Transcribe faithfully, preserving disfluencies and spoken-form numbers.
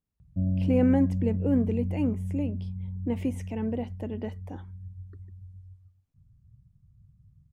Clement blev underligt ängslig när fiskaren berättade detta.